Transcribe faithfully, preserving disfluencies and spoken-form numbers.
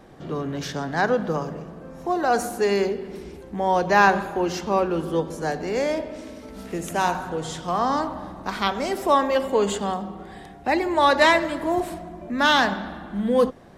دو نشانه رو داره. خلاصه مادر خوشحال و ذوق زده، پسر خوشحال و همه فامیل خوشحال. ولی مادر میگفت من مت